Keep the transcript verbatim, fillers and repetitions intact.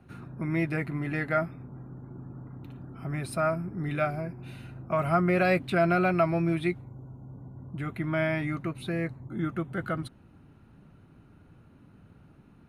उम्मीद है कि मिलेगा, हमेशा मिला है। और हाँ, मेरा एक चैनल है नमो म्यूज़िक, जो कि मैं यूट्यूब से यूट्यूब पे कम